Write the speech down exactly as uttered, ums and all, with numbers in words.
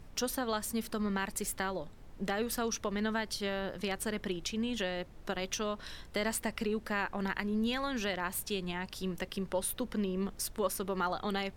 Čo sa vlastne v tom marci stalo? Dajú sa už pomenovať viaceré príčiny, že prečo teraz tá krivka, ona ani nie len, že rastie nejakým takým postupným spôsobom, ale ona je